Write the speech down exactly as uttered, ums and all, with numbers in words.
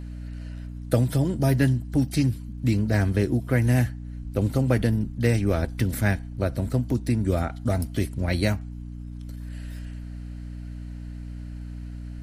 Tổng thống Biden-Putin điện đàm về Ukraine. Tổng thống Biden đe dọa trừng phạt và Tổng thống Putin dọa đoàn tuyệt ngoại giao.